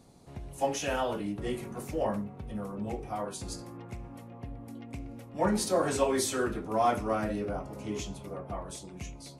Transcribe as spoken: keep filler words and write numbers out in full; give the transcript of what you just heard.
functionality they can perform in a remote power system. Morningstar has always served a broad variety of applications with our power solutions.